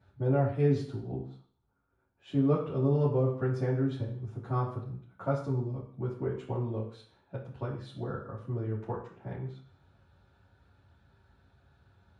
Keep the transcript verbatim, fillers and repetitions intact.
Men are his tools. She looked a little above Prince Andrew's head with the confident, accustomed look with which one looks at the place where a familiar portrait hangs.